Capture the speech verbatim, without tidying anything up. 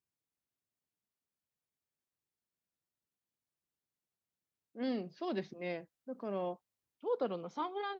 うん、そうですね。だから、どうだろうな、サンフラン